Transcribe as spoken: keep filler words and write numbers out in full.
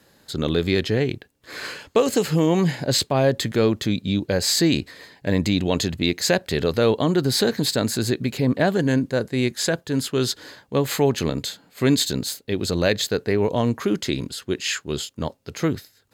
and Olivia Jade, both of whom aspired to go to U S C and indeed wanted to be accepted, although under the circumstances it became evident that the acceptance was, well, fraudulent. For instance, it was alleged that they were on crew teams, which was not the truth.